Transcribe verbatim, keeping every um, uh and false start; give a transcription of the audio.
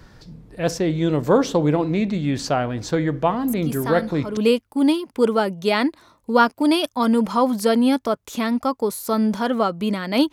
S A universal, we don't need to use silane. So you're bonding directly. किसानहरूले कुनै पूर्व ज्ञान वा कुनै अनुभवजन्य तथ्याङ्कको सन्दर्भ बिना नै